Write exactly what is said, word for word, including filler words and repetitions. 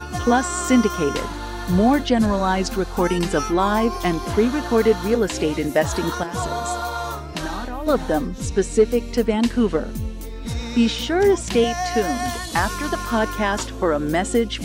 plus syndicated. More generalized recordings of live and pre-recorded real estate investing classes. Not all of them specific to Vancouver. Be sure to stay tuned after the podcast for a message